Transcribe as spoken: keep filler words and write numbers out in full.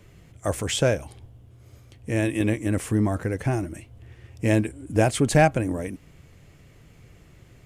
are for sale and in a, in a free market economy. And that's what's happening right now.